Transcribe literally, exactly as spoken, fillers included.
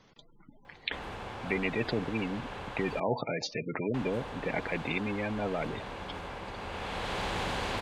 Benedetto Brin gilt auch als der Begründer der Accademia Navale.